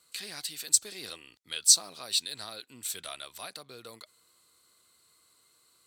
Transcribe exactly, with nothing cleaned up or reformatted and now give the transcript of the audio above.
Kreativ inspirieren mit zahlreichen Inhalten für deine Weiterbildung.